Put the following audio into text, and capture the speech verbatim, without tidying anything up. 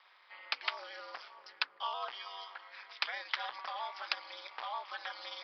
Open to me, open to me.